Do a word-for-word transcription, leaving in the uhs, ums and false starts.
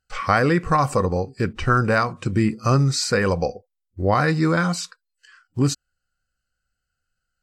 highly profitable, it turned out to be unsaleable. Why, you ask? Listen